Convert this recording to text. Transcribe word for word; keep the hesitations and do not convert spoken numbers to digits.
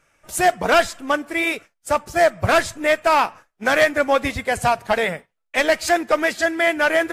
सबसे भ्रष्ट मंत्री, सबसे भ्रष्ट नेता नरेंद्र मोदी जी के साथ खड़े हैं। इलेक्शन कमीशन में नरेंद्र